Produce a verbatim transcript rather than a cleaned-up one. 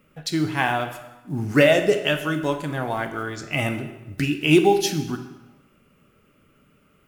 to have read every book in their libraries and be able to re-